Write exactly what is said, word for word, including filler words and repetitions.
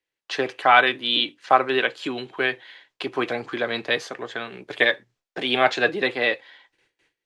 cercare di far vedere a chiunque che puoi tranquillamente esserlo, cioè non perché prima c'è da dire che